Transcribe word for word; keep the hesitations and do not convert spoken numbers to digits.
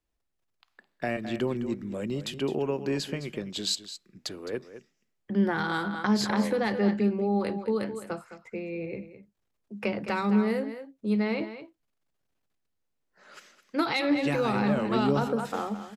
And you don't need money to do all of these things, you can just do it. Nah, I, I feel like there'd be more important stuff to get down with, you know? Not everything, yeah, I know. But other stuff.